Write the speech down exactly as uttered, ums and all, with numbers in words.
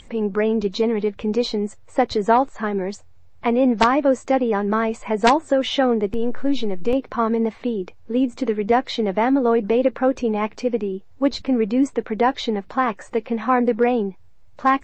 brain degenerative conditions such as Alzheimer's. An in vivo study on mice has also shown that the inclusion of date palm in the feed leads to the reduction of amyloid beta protein activity, which can reduce the production of plaques that can harm the brain. Plaques